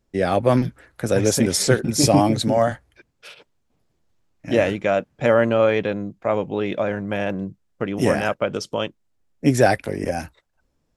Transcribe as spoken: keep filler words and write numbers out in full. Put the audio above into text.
the album because I I listen see. to certain songs more. Yeah, Yeah. you got Paranoid and probably Iron Man pretty worn Yeah. out by this point. Exactly. Yeah.